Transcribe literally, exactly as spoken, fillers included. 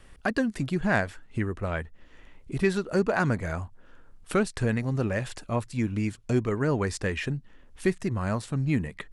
"I don't think you have," he replied. "It is at Oberammergau, first turning on the left after you leave Ober railway station, fifty miles from Munich."